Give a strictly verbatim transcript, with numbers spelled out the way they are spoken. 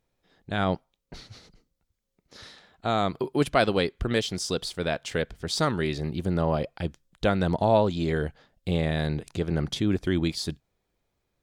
Now, um, which, by the way, permission slips for that trip for some reason, even though I, I've done them all year and given them two to three weeks to